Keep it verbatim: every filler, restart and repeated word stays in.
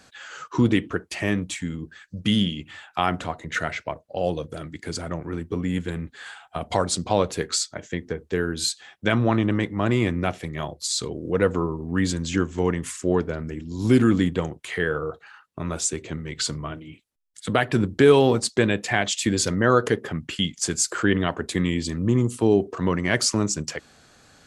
who they pretend to be, I'm talking trash about all of them, because I don't really believe in uh, partisan politics. I think that there's them wanting to make money and nothing else. So whatever reasons you're voting for them, they literally don't care unless they can make some money. So back to the bill, it's been attached to this America Competes. It's creating opportunities in meaningful, promoting excellence and tech.